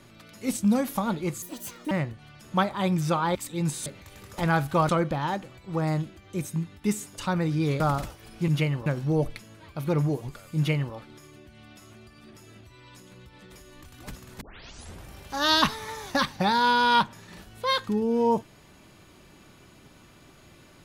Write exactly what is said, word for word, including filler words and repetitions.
It's no fun. It's, it's man, my anxiety's insane, and I've got so bad when it's this time of the year. Uh, in general, no walk. I've got to walk in general. Ah, fuck off.